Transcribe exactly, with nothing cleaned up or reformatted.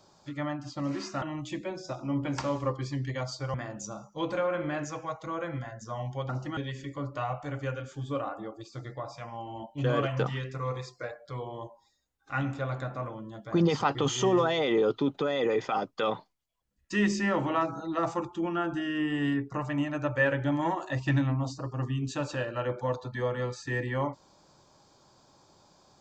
praticamente sono distanti, non ci pensa, non pensavo proprio si impiegassero mezza, o tre ore e mezza, quattro ore e mezza, un po' tanti di difficoltà per via del fuso orario, visto che qua siamo un'ora certo. indietro rispetto anche alla Catalogna. Penso. Quindi hai fatto Quindi... solo aereo, tutto aereo hai fatto? Sì, sì, ho volato, la fortuna di provenire da Bergamo e che nella nostra provincia c'è l'aeroporto di Orio al Serio,